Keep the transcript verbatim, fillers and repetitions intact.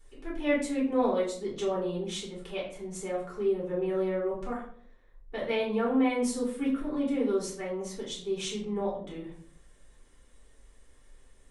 prepared to acknowledge that John Ames should have kept himself clear of Amelia Roper, but then young men so frequently do those things which they should not do.